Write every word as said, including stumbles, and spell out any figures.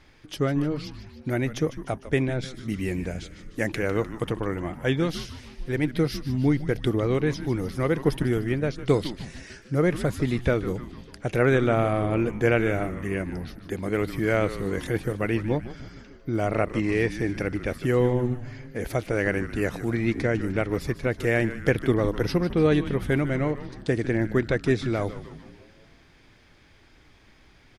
Ocho años no han hecho apenas viviendas y han creado otro problema. Hay dos elementos muy perturbadores. Uno es no haber construido viviendas. Dos, no haber facilitado a través de la, del área, digamos, de modelo ciudad o de gerencia de urbanismo, la rapidez en tramitación, eh, falta de garantía jurídica y un largo etcétera que ha perturbado. Pero sobre todo hay otro fenómeno que hay que tener en cuenta, que es la